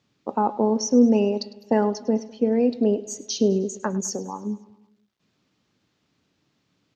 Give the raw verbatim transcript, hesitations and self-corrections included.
are also made, filled with pureed meats, cheese, and so on.